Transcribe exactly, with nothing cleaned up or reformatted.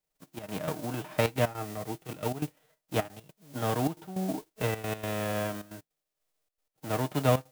يعني اقول حاجه عن ناروتو الاول. يعني ناروتو ناروتو دوت